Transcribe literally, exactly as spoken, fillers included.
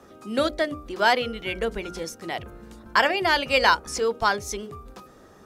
నూతన్ తివారీని రెండో పెళ్లి చేసుకున్నారు. అరవై నాలుగేళ్ల శివపాల్ సింగ్